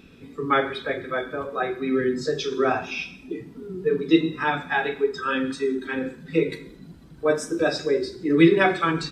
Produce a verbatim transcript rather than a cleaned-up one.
From my perspective, I felt like we were in such a rush that we didn't have adequate time to kind of pick what's the best way to, you know, we didn't have time to